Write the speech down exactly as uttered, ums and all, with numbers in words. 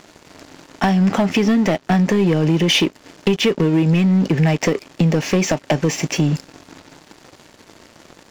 I am confident that under your leadership, Egypt will remain united in the face of adversity.